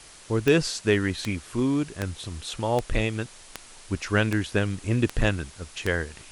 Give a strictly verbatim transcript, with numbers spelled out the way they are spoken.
For this they receive food and some small payment, which renders them independent of charity.